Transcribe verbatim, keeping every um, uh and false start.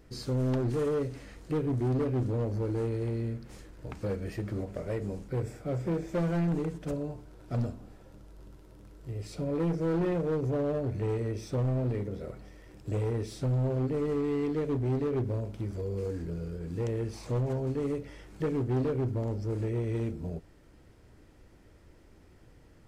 Sont les, les rubis, les rubans volés. Mon père, c'est toujours pareil, mon père a fait faire un étang. Ah non. Laissons-les voler au vent, laissons-les comme ça. Laissons-les, les rubis, les rubans qui volent. Laissons-les, les rubis, les rubans voler. Bon.